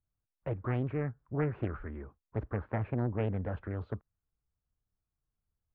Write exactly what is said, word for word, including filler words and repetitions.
At Grainger, we're here for you with professional-grade industrial support.